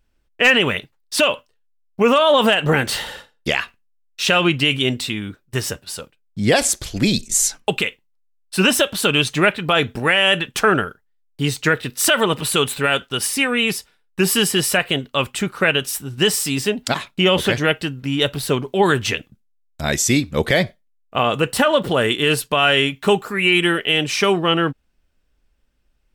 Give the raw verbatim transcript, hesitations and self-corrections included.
Anyway, so with all of that, Brent. Yeah. Shall we dig into this episode? Yes, please. Okay. So this episode is directed by Brad Turner. He's directed several episodes throughout the series. This is his second of two credits this season. Ah, he also okay. directed the episode Origin. I see. Okay. Uh, the teleplay is by co-creator and showrunner